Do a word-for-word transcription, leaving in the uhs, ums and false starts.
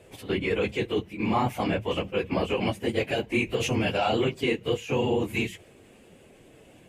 Αυτό το καιρό και το ότι μάθαμε πώς να προετοιμαζόμαστε για κάτι τόσο μεγάλο και τόσο δύσκολο.